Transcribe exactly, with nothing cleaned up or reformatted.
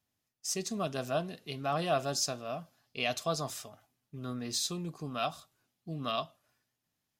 Sethumadhavan est marié à Valsava et a trois enfants, nommés Sonu Kumar, Uma,